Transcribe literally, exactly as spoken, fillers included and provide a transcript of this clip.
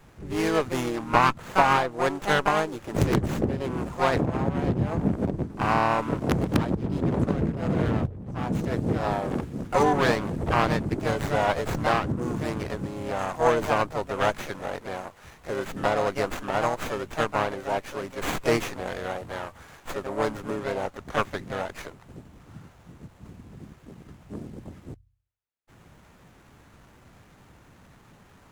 view of the Mach five wind turbine. You can see it's spinning quite well right now. Um, I didn't even put another plastic uh, O-ring on it because uh, it's not moving in the uh, horizontal direction right now, because it's metal against metal, so the turbine is actually just stationary right now. So the wind's moving at the perfect direction.